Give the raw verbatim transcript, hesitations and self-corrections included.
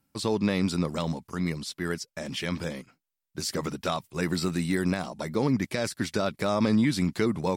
household names in the realm of premium spirits and champagne. Discover the top flavors of the year now by going to Caskers dot com and using code